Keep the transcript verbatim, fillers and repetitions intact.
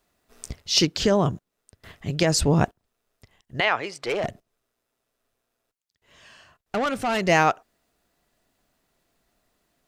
She'd kill him. And guess what? Now he's dead. I want to find out